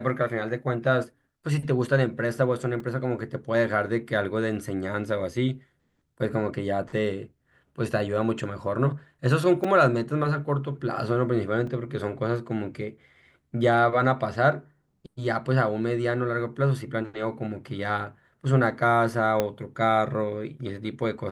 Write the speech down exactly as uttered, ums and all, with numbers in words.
porque al final de cuentas, pues si te gusta la empresa o es una empresa como que te puede dejar de que algo de enseñanza o así, pues como que ya te, pues te ayuda mucho mejor, ¿no? Esas son como las metas más a corto plazo, ¿no? Principalmente porque son cosas como que ya van a pasar y ya pues a un mediano largo plazo sí planeo como que ya pues una casa, otro carro y ese tipo de cosas.